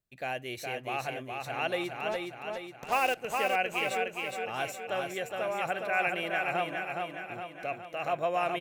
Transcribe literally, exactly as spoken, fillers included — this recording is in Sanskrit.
एकादेशे वाहनं चालयित्वा भारतस्य मार्गेषु अस्तव्यस्तवाहनचालनेन अहम् उत्तप्तः भवामि।